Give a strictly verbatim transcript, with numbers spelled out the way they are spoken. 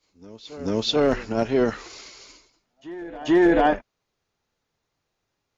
No, sir. No, sir. Not here. Jude, I... Jude, I...